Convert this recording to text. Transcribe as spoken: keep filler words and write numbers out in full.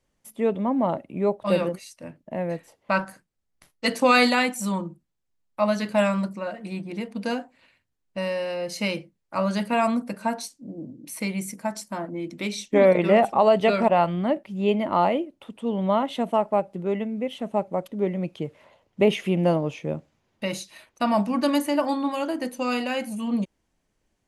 istiyordum ama yok O yok dedin. işte. Evet. Bak, The Twilight Zone. Alacakaranlıkla ilgili. Bu da eee, şey, Alacakaranlık da kaç serisi kaç taneydi? Beş miydi? Şöyle Dört mü? Dört. Alacakaranlık, Yeni Ay, Tutulma, Şafak Vakti bölüm bir, Şafak Vakti bölüm iki. Beş filmden oluşuyor. Beş. Tamam, burada mesela on numarada The Twilight Zone.